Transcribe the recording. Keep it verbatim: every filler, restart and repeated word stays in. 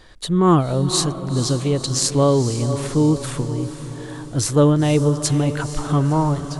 Tomorrow, said Lizaveta slowly and thoughtfully, as though unable to make up her mind,